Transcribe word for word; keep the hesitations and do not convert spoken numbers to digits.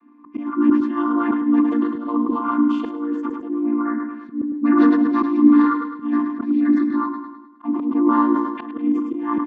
Years ago, I think it was, at least, yeah,